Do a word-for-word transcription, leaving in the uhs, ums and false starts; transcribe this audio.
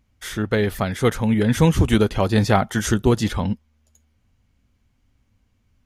是被反射成原生数据的条件下支持多继承。